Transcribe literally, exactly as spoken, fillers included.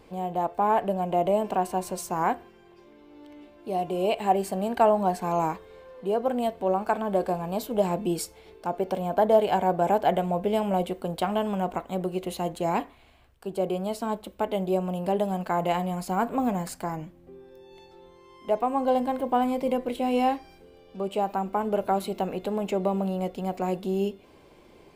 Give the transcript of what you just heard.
Nyada Pak dengan dada yang terasa sesak. Ya Dek, hari Senin kalau nggak salah. Dia berniat pulang karena dagangannya sudah habis. Tapi ternyata dari arah barat ada mobil yang melaju kencang dan menabraknya begitu saja. Kejadiannya sangat cepat dan dia meninggal dengan keadaan yang sangat mengenaskan. Dapa menggelengkan kepalanya tidak percaya. Bocah tampan berkaos hitam itu mencoba mengingat-ingat lagi.